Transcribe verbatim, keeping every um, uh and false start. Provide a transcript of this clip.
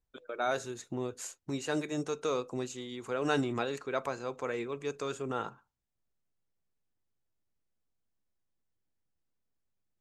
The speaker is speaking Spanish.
Los brazos, como muy sangriento todo, como si fuera un animal el que hubiera pasado por ahí, volvió todo eso nada.